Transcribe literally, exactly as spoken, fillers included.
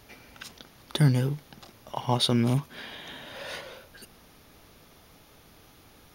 Turned out awesome though.